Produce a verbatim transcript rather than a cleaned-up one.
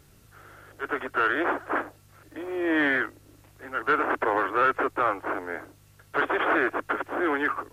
Это гитарист и иногда это сопровождается танцами. Почти все эти певцы, у них